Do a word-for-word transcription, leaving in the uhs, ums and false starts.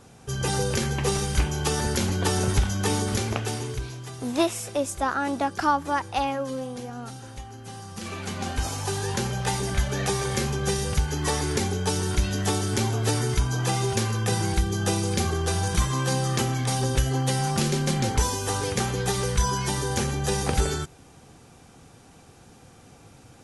This is the undercover area.